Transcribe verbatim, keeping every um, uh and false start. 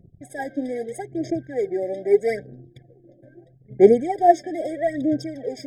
sakinlerimize teşekkür ediyorum dedi. Belediye Başkanı Evren Dinçer'in eşi